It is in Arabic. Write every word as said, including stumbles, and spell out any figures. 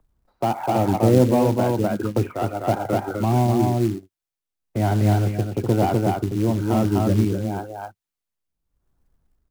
صحراء البيضاء وبعدين تخش على صحراء حماي. يعني أنا شفت كذا على التلفزيون، هذه جميلة يعني.